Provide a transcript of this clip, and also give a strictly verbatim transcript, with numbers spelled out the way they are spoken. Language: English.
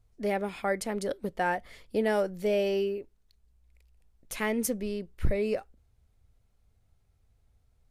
they have a hard time dealing with that. You know, they tend to be pretty